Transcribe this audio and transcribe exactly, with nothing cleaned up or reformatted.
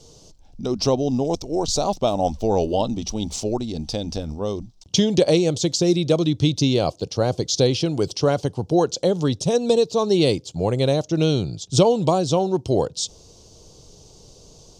No trouble north or southbound on four oh one between forty and ten ten Road. Tune to A M six eighty W P T F, the traffic station with traffic reports every ten minutes on the eights, morning and afternoons. Zone by zone reports.